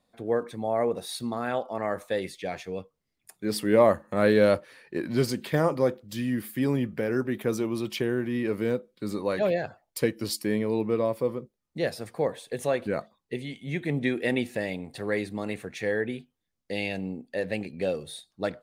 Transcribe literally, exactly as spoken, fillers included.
to work tomorrow with a smile on our face, Joshua. Yes, we are. I uh, it, does it count? Like, do you feel any better because it was a charity event? Does it like oh, yeah. take the sting a little bit off of it? Yes, of course. It's like yeah. if you, you can do anything to raise money for charity, and I think it goes. Like